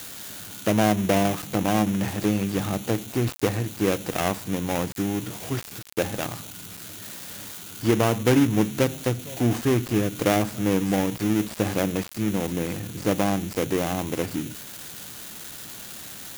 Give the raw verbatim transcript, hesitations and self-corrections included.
तमाम बाग, तमाम नहरें, यहाँ तक कि शहर के अतराफ में मौजूद खुश्क सहरा। ये बात बड़ी मुद्दत तक कूफे के अतराफ में मौजूद सहरा नशीनों में ज़बान ज़द-ए-आम रही।